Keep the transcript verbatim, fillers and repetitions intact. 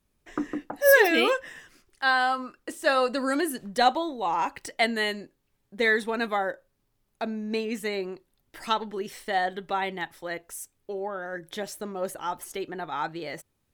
Hello. Um, so the room is double locked, and then there's one of our amazing, probably fed by Netflix, or just the most ob- statement of obvious,